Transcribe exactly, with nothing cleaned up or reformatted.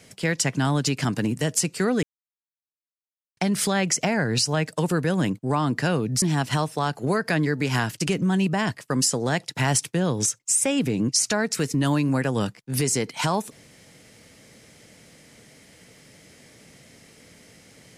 care technology company that securely and flags errors like overbilling, wrong codes, and have HealthLock work on your behalf to get money back from select past bills. Saving starts with knowing where to look. Visit health